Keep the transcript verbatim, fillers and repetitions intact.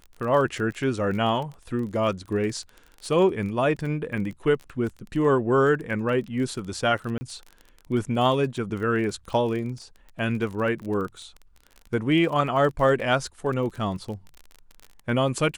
For our churches are now, through God's grace, so enlightened and equipped with the pure word and right use of the sacraments, with knowledge of the various callings and of right works, that we on our part ask for no counsel, and on such